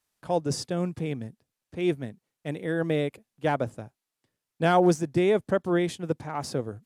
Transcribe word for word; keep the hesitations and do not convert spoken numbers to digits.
called the stone pavement, pavement in Aramaic Gabbatha. Now it was the day of preparation of the Passover,